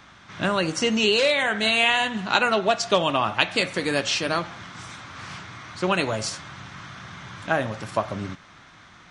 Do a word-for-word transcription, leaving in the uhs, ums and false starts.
I'm like, it's in the air, man. I don't know what's going on. I can't figure that shit out. So anyways, I don't know what the fuck I'm even...